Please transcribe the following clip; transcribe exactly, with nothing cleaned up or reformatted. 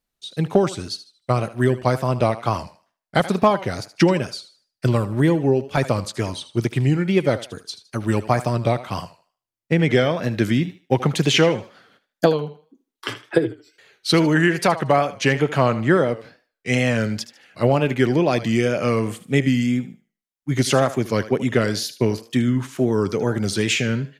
and courses found at real python dot com. After the podcast, join us and learn real-world Python skills with a community of experts at real python dot com. Hey, Miguel and David, welcome to the show. Hello. Hey. So we're here to talk about DjangoCon Europe, and I wanted to get a little idea of maybe we could start off with like what you guys both do for the organization